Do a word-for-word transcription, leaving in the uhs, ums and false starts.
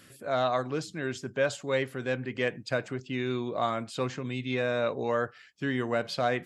uh, our listeners the best way for them to get in touch with you on social media or through your website